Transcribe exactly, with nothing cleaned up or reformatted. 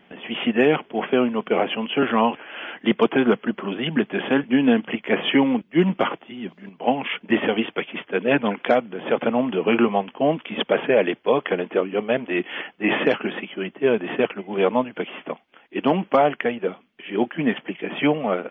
suicidaire pour faire une opération de ce genre. L'hypothèse la plus plausible était celle d'une implication d'une partie, d'une branche des services pakistanais dans le cadre d'un certain nombre de règlements de compte qui se passaient à l'époque à l'intérieur même des, des cercles sécuritaires et des cercles gouvernants du Pakistan. Et donc pas Al-Qaïda. J'ai aucune explication